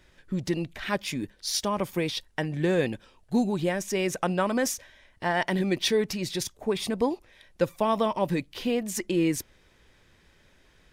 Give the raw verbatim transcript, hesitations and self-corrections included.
who didn't cut you. Start afresh and learn. Google here says anonymous uh, and her maturity is just questionable. The father of her kids is